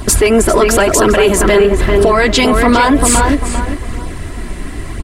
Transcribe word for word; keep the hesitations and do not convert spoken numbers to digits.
Things that looks like somebody has been foraging for months.